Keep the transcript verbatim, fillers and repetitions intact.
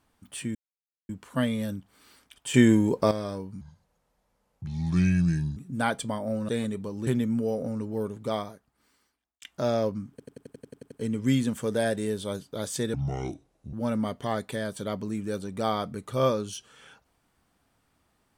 to praying, to um, leaning, not to my own understanding, but leaning more on the Word of God. Um, and the reason for that is, I, I said in one of my podcasts that I believe there's a God because